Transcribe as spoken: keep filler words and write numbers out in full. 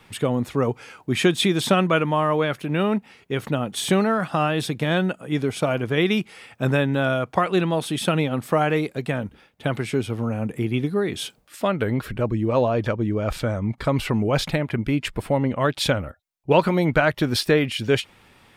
going through. We should see the sun by tomorrow afternoon, if not sooner. Highs again, either side of eighty. And then uh, partly to mostly sunny on Friday. Again, temperatures of around eighty degrees. Funding for W L I W F M comes from West Hampton Beach Performing Arts Center. Welcoming back to the stage this